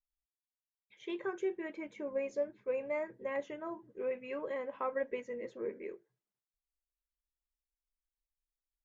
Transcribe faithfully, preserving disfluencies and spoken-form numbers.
She contributed to Reason Freeman, National Review and Harvard Business Review.